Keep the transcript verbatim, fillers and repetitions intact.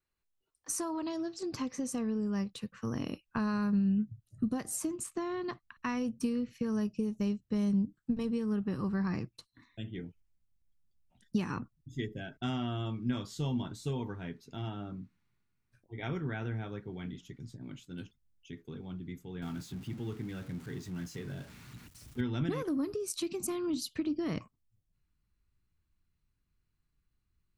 So when I lived in Texas, I really liked Chick-fil-A. Um, but since then, I do feel like they've been maybe a little bit overhyped. Thank you. Yeah. Appreciate that. Um, no, so much, so overhyped. Um, like I would rather have like a Wendy's chicken sandwich than a Chick-fil-A one, to be fully honest. And people look at me like I'm crazy when I say that. Their No, lemonade, the Wendy's chicken sandwich is pretty good.